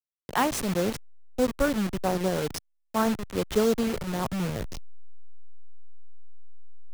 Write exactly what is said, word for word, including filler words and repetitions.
The Icelanders, though burdened with our loads, climbed with the agility of mountaineers.